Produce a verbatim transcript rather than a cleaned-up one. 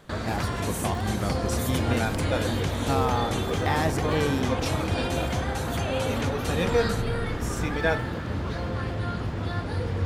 That's what we're talking about this evening. Uh, as a... Me gustaría que si, mirad,